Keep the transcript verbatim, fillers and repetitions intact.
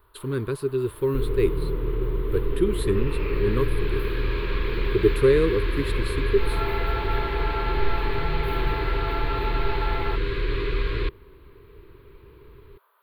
from ambassadors of foreign states, but two sins were not forgiven: the betrayal of priestly secrets